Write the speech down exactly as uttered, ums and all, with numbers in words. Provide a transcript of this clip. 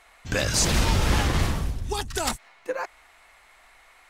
Best. What the f did I?